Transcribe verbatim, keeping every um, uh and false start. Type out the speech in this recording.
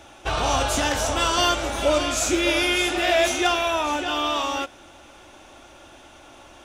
با چشمم خورشید